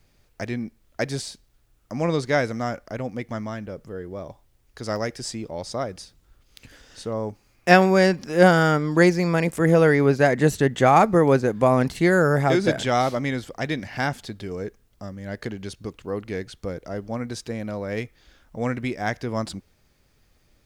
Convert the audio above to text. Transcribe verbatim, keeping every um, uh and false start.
I didn't. I just. I'm one of those guys. I'm not. I don't make my mind up very well because I like to see all sides. So. And with um, raising money for Hillary, was that just a job or was it volunteer or how? It was that? a job. I mean, it was, I didn't have to do it. I mean, I could have just booked road gigs, but I wanted to stay in L A. I wanted to be active on some